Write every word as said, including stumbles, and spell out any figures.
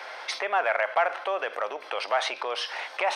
Sistema de reparto de productos básicos que ha